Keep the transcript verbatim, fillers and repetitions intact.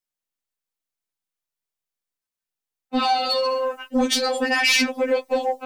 我知道回答是或者不。